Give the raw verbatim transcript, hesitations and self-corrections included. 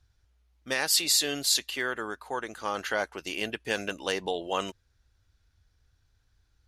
Massey soon secured a recording contract with the independent label One.